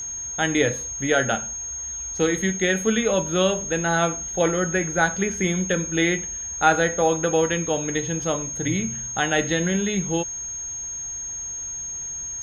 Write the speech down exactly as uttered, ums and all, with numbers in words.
and yes, we are done. So if you carefully observe, then I have followed the exactly same template as I talked about in combination sum three, and I genuinely hope